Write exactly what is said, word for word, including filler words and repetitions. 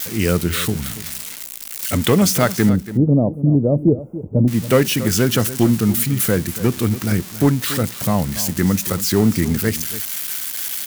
Erde schonen. Am Donnerstag demonstrieren auch viele dafür, damit die deutsche Gesellschaft bunt und vielfältig wird und bleibt. Bunt statt braun ist die Demonstration gegen Recht.